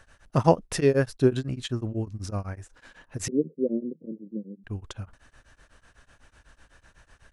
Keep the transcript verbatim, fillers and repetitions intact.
A hot tear stood in each of the warden's eyes as he looked round upon his married daughter.